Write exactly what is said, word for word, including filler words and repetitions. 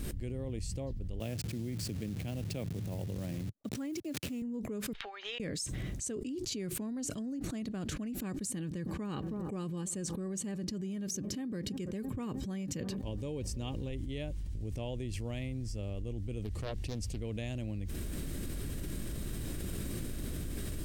A good early start, but the last two weeks have been kind of tough with all the rain. A planting of cane will grow for four years. So each year, farmers only plant about twenty-five percent of their crop. Gravois says growers have until the end of September to get their crop planted. Although it's not late yet, with all these rains, a little bit of the crop tends to go down, and when the